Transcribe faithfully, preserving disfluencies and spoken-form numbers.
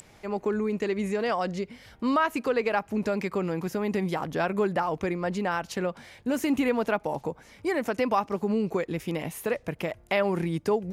Siamo con lui in televisione oggi, ma si collegherà appunto anche con noi. In questo momento è in viaggio, è Argoldau, per immaginarcelo. Lo sentiremo tra poco. Io nel frattempo apro comunque le finestre, perché è un rito.